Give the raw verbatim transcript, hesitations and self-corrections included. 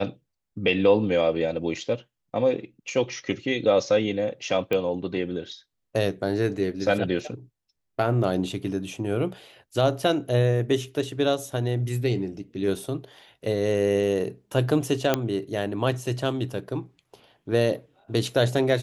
belli olmuyor abi yani bu işler. Ama çok şükür ki Galatasaray yine şampiyon oldu diyebiliriz. Evet, bence de diyebiliriz. Sen ne diyorsun? Ben de aynı şekilde düşünüyorum. Zaten e, Beşiktaş'ı biraz hani biz de yenildik biliyorsun. E, takım seçen bir yani maç seçen bir takım ve Beşiktaş'tan gerçekten